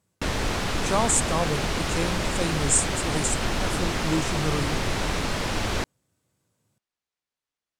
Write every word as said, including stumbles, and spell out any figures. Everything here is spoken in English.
Charles Darwin became famous for his evolutionary